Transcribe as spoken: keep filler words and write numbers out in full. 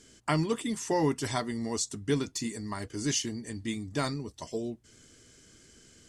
I'm looking forward to having more stability in my position and being done with the whole